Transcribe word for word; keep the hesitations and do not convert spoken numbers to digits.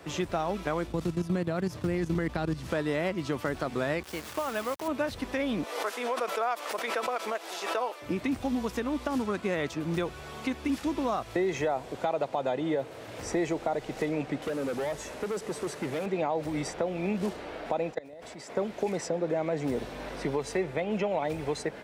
Digital é um encontro dos melhores players do mercado de P L R, de oferta Black. Mano, é a maior comunidade que tem. Pra quem roda tráfego, pra quem trabalha com marketing digital. E tem como você não tá no Black Hat, entendeu? Porque tem tudo lá. Seja o cara da padaria, seja o cara que tem um pequeno negócio, todas as pessoas que vendem algo e estão indo para a internet estão começando a ganhar mais dinheiro. Se você vende online, você